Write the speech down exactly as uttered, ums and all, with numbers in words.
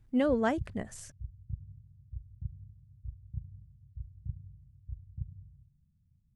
no likeness.